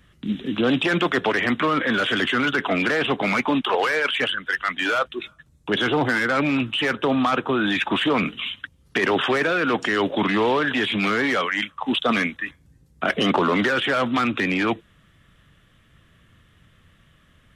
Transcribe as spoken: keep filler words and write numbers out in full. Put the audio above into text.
Yo entiendo que, por ejemplo, en, en las elecciones de Congreso, como hay controversias entre candidatos, pues eso genera un cierto marco de discusión. Pero fuera de lo que ocurrió el diecinueve de abril, justamente, en Colombia se ha mantenido